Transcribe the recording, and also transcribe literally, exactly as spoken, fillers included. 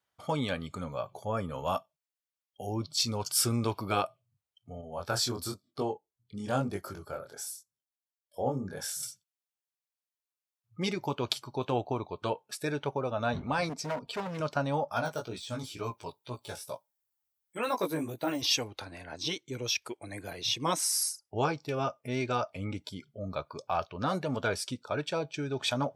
本屋に行くのが怖いのは、お家の積んどくがもう私をずっと睨んでくるからです。本です。見ること、聞くこと、起こること、捨てるところがない毎日の興味の種をあなたと一緒に拾うポッドキャスト。世の中全部種にしよう種ラジ、よろしくお願いします。お相手は映画、演劇、音楽、アート、何でも大好きカルチャー中毒者の